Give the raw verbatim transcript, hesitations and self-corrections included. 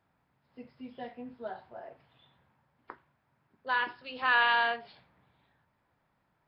sixty seconds left leg. Last we have